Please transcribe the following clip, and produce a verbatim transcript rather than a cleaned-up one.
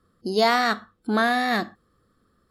ยากมาก